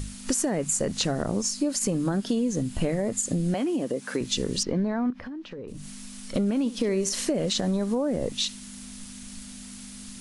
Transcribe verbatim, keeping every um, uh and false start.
"Besides," said Charles, "you have seen monkeys and parrots and many other creatures in their own country, and many curious fish on your voyage."